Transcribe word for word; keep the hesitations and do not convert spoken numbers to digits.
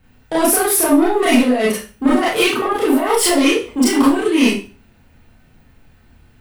ओ सब समूह में गेलथि, मुदा एकमात्र वएह छलीह जे घुरलीह।